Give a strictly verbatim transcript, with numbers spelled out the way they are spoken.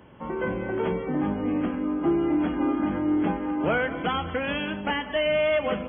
Words of truth that day was